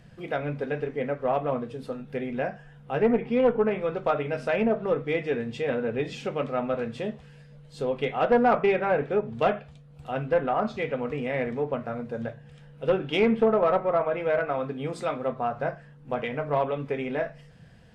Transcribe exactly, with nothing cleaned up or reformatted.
தூக்கிட்டாங்கன்னு தெரியல, திருப்பி என்ன ப்ராப்ளம் வந்துச்சுன்னு சொல்ல தெரியல. அதே மாதிரி கீழே கூட இங்கே வந்து பார்த்தீங்கன்னா சைன் அப்னு ஒரு பேஜ் இருந்துச்சு, அதில் ரெஜிஸ்டர் பண்ணுற மாதிரி இருந்துச்சு. ஸோ ஓகே, அதெல்லாம் அப்படியே தான் இருக்குது. பட் அந்த லான்ச் டேட்டை மட்டும் ஏன் ரிமூவ் பண்ணிட்டாங்கன்னு தெரியல. அதாவது கேம்ஸோட வரப்போகிற மாதிரி வேற நான் வந்து நியூஸ்லாம் கூட பார்த்தேன், பட் என்ன ப்ராப்ளம் தெரியல.